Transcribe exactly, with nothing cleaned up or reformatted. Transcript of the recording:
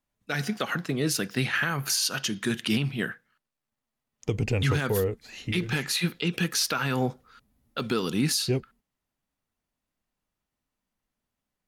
I think the hard thing is like they have such a good game here. The potential you have for it. Apex, you have Apex style abilities. Yep.